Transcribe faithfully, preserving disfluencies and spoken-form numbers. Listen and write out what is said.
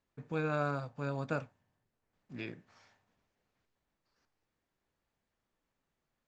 pueda, pueda votar. Y